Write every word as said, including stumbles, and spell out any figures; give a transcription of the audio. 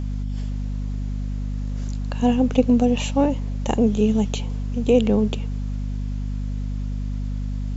кораблик большой так делать где люди